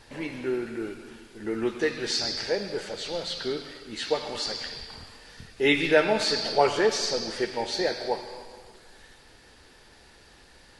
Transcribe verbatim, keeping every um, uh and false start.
Puis l'autel de Saint-Crème de façon à ce qu'il soit consacré. Et évidemment, ces trois gestes, ça vous fait penser à quoi ?